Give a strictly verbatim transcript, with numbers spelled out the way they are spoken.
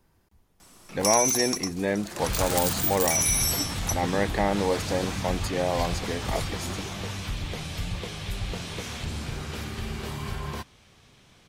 The mountain is named for Thomas Moran, an American Western frontier landscape artist.